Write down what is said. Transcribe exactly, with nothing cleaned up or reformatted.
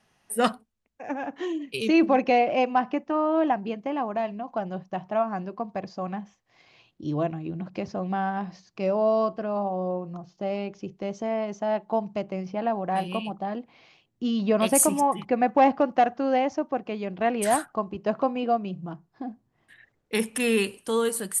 Eso. Y Sí, porque eh, más que todo el ambiente laboral, ¿no? Cuando estás trabajando con personas y bueno, hay unos que son más que otros, o no sé, existe ese- esa competencia laboral como sí, tal. Y yo no sé cómo, existe. ¿qué me puedes contar tú de eso? Porque yo en realidad compito es conmigo misma. Es que todo eso